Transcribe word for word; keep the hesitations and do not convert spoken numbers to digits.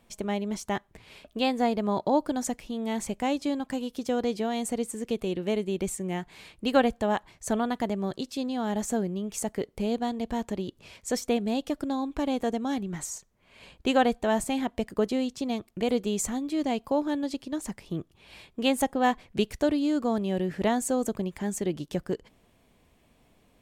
してまいりました。現在でも多くの作品が世界中の歌劇場で上演され続けているヴェルディですが、リゴレットはその中でもいち、にを争う人気作、定番レパートリー、そして名曲のオンパレードでもあります。リゴレットはせんはっぴゃくごじゅういちねん、ヴェルディさんじゅうだいこう半の時期の作品。原作はビクトル・ユーゴーによるフランス王族に関する戯曲、